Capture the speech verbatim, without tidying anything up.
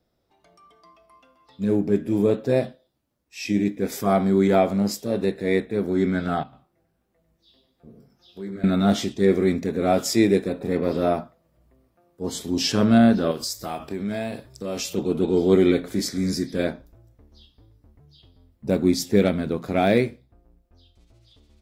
Не убедувате, ширите фами у јавноста дека ете во име на во име на нашите евроинтеграции дека треба да послушаме, да отстапиме тоа што го договориле квислинзите да го истераме до крај.